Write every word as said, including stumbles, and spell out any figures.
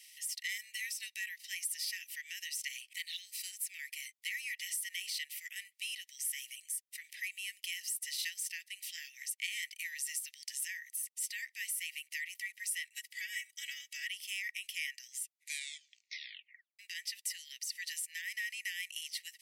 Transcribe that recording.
And there's no better place to shop for Mother's Day than Whole Foods Market. They're your destination for unbeatable savings, from premium gifts to show-stopping flowers and irresistible desserts. Start by saving thirty-three percent with Prime on all body care and candles. Bunch of tulips for just nine ninety-nine each with